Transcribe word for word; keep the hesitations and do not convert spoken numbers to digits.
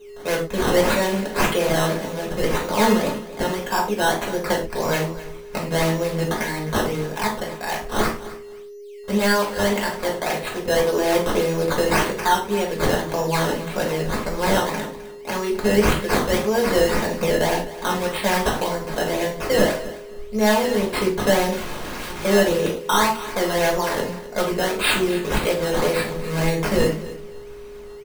The position, scale, and the place only. Then we copy that to the clipboard, and then we return to After Effects. And now in After Effects, we go to Layer two, which is the copy of example one footage from Railgun. And we push the stabilization pivot on the transform footer to it. Now we need to press Ability off for Layer one, or we don't choose the stabilization from Layer two.